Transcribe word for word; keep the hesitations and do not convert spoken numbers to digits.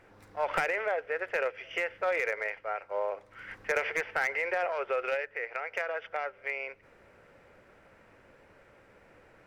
آخرین وضعیت ترافیکی سایر محورها: ترافیک سنگین در آزادراه تهران کرج قزوین،